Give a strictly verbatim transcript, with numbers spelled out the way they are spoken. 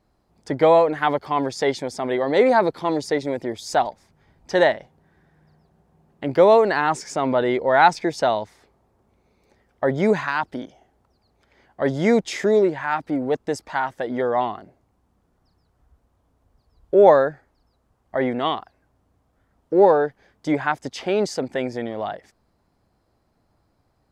to go out and have a conversation with somebody, or maybe have a conversation with yourself today, and go out and ask somebody, or ask yourself, are you happy? Are you truly happy with this path that you're on? Or are you not? Or do you have to change some things in your life?